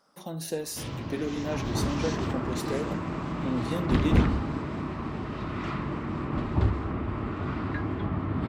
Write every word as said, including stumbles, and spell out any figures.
Frances du pèlerinage de Saint-Jacques-de-Compostelle, on vient de Lévis.